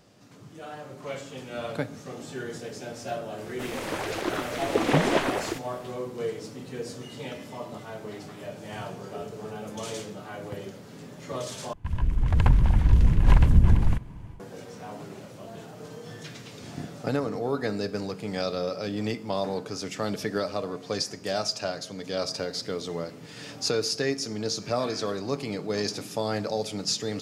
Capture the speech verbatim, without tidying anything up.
Yeah, I have a question uh, from SiriusXM Satellite Radio. Uh, about smart roadways, because we can't fund the highways we have now. We're not, we're out of money in the highway trust fund. I know in Oregon they've been looking at a, a unique model because they're trying to figure out how to replace the gas tax when the gas tax goes away. So states and municipalities are already looking at ways to find alternate streams